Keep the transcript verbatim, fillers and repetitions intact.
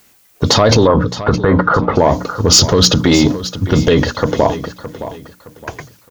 The title of The Big Kerplop was supposed to be The Big Kerplop.